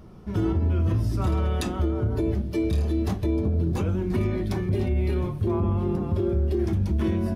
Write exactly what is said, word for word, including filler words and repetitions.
Under the sun, whether near to me or far, it's